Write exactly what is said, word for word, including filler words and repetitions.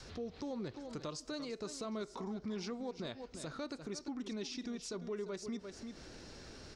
в полтонны. В Татарстане это самое крупное животное. Сахаток в республике насчитывается более восьми...